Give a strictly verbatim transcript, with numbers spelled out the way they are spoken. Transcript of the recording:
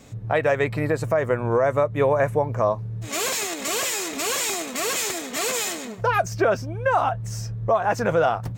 Hey David, can you do us a favour and rev up your F one car? That's just nuts! Right, that's enough of that.